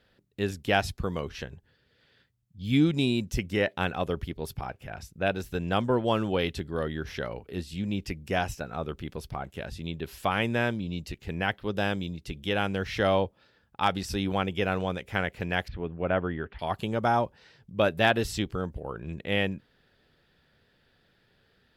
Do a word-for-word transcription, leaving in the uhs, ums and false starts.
is guest promotion. You need to get on other people's podcasts. That is the number one way to grow your show, is you need to guest on other people's podcasts. You need to find them. You need to connect with them. You need to get on their show. Obviously, you want to get on one that kind of connects with whatever you're talking about, but that is super important. And